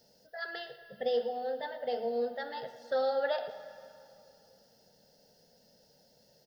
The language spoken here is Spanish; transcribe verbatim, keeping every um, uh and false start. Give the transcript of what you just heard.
Pregúntame, pregúntame sobre